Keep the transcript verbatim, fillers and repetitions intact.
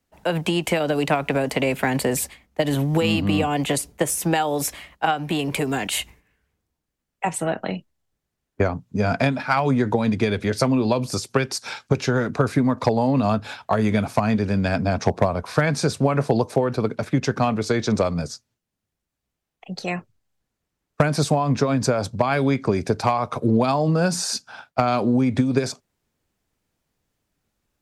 of detail that we talked about today, Francis, that is way mm-hmm. beyond just the smells um, being too much. Absolutely. Yeah, yeah. And how you're going to get, if you're someone who loves the spritz, put your perfume or cologne on, are you going to find it in that natural product? Francis, wonderful. Look forward to the future conversations on this. Thank you. Francis Wong joins us bi-weekly to talk wellness. Uh, we do this